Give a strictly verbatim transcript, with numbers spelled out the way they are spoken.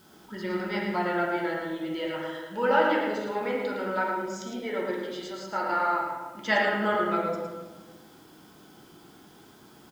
Secondo me vale la pena di vederla. Bologna in questo momento non la considero perché ci sono stata, cioè non, non la considero.